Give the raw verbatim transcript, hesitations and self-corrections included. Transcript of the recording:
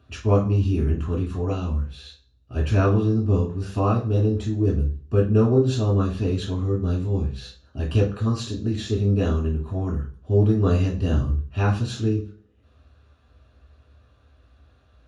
which brought me here in twenty-four hours. I traveled in the boat with five men and two women, but no one saw my face or heard my voice. I kept constantly sitting down in a corner, holding my head down, half asleep,